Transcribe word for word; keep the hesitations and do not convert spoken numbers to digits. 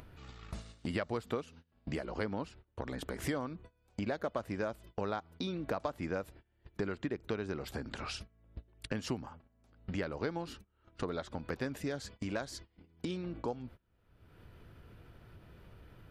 Y ya puestos, dialoguemos por la inspección y la capacidad o la incapacidad de los directores de los centros. En suma, dialoguemos sobre las competencias y las incompetencias